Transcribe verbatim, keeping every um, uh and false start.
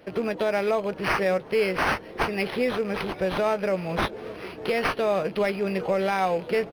Δούμε τώρα λόγω της εορτής, συνεχίζουμε στους πεζόδρομους και στο, του Αγίου Νικολάου και